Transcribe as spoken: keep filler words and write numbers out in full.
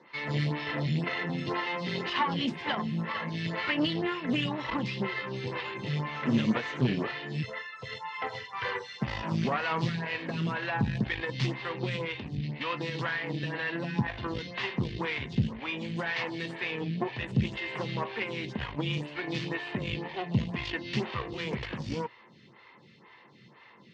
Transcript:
Charlie Flow, bringing you real hoodie. Number two. While I'm riding down my life in a different way, you're there riding down a life for a different way. We ain't riding the same book, there's pictures on my page. We ain't swinging the same hook, it's a different way. You're